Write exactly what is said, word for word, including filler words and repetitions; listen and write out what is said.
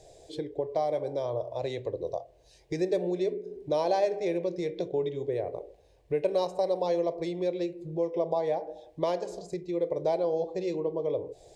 കൊട്ടാരം എന്നാണ് അറിയപ്പെടുന്നത്. ഇതിൻ്റെ മൂല്യം നാലായിരത്തി എഴുപത്തി എട്ട് കോടി രൂപയാണ്. ബ്രിട്ടൻ ആസ്ഥാനമായുള്ള പ്രീമിയർ ലീഗ് ഫുട്ബോൾ ക്ലബ്ബായ മാഞ്ചസ്റ്റർ സിറ്റിയുടെ പ്രധാന ഓഹരി ഉടമകളും